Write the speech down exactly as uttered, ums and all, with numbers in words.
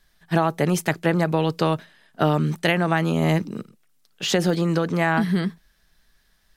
hrala tenis, tak pre mňa bolo to um, trénovanie šesť hodín do dňa. Uh-huh.